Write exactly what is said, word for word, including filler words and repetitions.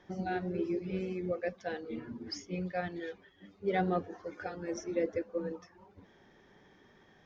Umwami Yuhi wa gatanu Musinga na Nyiramavugo Kankazi Radegonda.